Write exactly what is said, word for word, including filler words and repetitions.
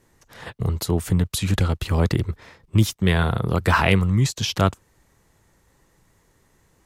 Und so findet Psychotherapie heute eben nicht mehr so geheim und mystisch statt.